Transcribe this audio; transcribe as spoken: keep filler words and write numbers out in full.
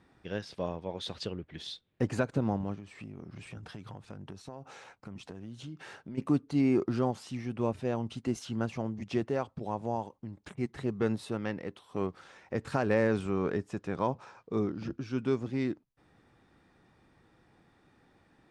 Grèce va, va ressortir le plus. Exactement, moi je suis, euh, je suis un très grand fan de ça, comme je t'avais dit. Mais côté, genre, si je dois faire une petite estimation budgétaire pour avoir une très très bonne semaine, être, euh, être à l'aise, euh, et cetera, euh, je, je devrais